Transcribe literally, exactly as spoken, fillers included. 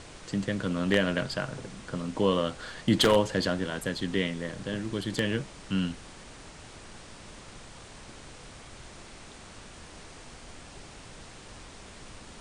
今天可能练了两下，可能过了一周才想起来再去练一练。但是如果去健身，嗯，